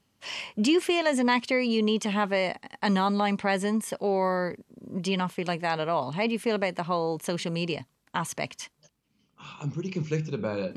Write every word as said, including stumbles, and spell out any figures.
Do you feel as an actor you need to have a an online presence, or do you not feel like that at all? How do you feel about the whole social media aspect? I'm pretty conflicted about it.